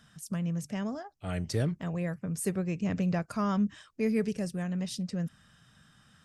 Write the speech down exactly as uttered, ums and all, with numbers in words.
My name is Pamela. I'm Tim. And we are from super good camping dot com. We are here because we're on a mission to